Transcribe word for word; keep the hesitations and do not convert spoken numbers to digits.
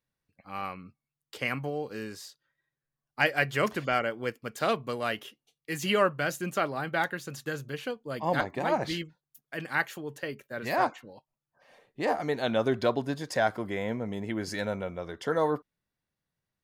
Um, Campbell is, I, I joked about it with Matub, but like, is he our best inside linebacker since Des Bishop? Like, oh my that gosh. might be an actual take that is yeah. factual. Yeah, I mean, another double-digit tackle game. I mean, he was in on another turnover